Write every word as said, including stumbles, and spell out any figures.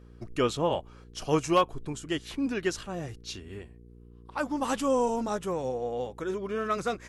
웃겨서 저주와 고통 속에 힘들게 살아야 했지. 아이고 맞아 맞아. 그래서 우리는 항상